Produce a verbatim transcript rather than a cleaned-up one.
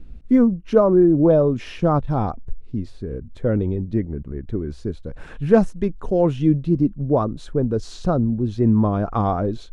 "You jolly well shut up," he said, turning indignantly to his sister, "just because you did it once when the sun was in my eyes."